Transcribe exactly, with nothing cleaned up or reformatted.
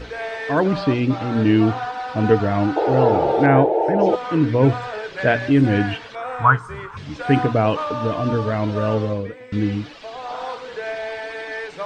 are we seeing a new Underground Railroad? Now, I don't invoke that image like think about the Underground Railroad and the